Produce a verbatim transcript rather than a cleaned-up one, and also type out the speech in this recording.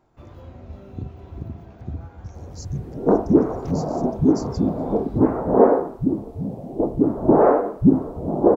двадцать